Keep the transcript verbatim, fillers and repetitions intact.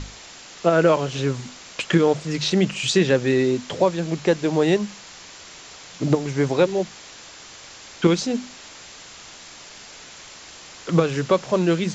Alors, j'ai... parce que en physique-chimie, tu sais, j'avais trois virgule quatre de moyenne. Donc, je vais vraiment. Toi aussi? Bah, je vais pas prendre le risque